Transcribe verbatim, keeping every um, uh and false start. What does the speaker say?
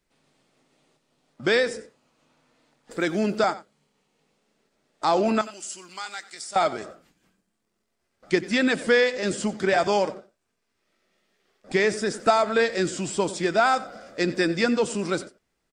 ¿Ves? Pregunta a una musulmana que sabe, que tiene fe en su creador, que es estable en su sociedad, entendiendo sus responsabilidades.